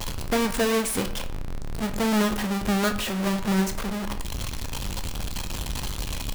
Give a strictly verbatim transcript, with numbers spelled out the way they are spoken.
They were very sick, and grown up having been much of what mice could have.